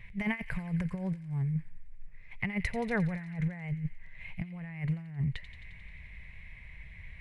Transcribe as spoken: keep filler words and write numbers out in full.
Then I called the Golden One, and I told her what I had read and what I had learned.